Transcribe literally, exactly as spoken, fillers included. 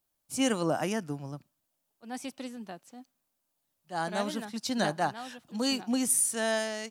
А я думала. У нас есть презентация. Да, правильно? Она уже включена. Да, да. Она уже включена. Мы, мы с